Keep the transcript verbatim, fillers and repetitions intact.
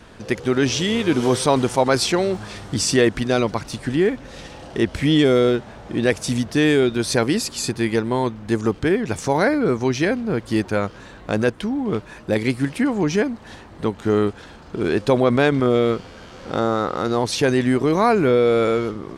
De technologies, de nouveaux centres de formation, ici à Épinal en particulier, et puis euh, une activité de service qui s'est également développée, la forêt euh, vosgienne qui est un, un atout, euh, l'agriculture vosgienne. Donc euh, euh, étant moi-même euh, un, un ancien élu rural, euh,